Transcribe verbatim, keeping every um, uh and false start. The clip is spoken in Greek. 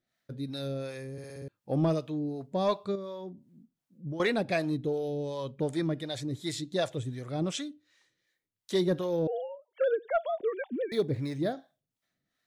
την ε, ομάδα του ΠΑΟΚ ε, μπορεί να κάνει το, το βήμα και να συνεχίσει και αυτό στη διοργάνωση. Και για το δύο παιχνίδια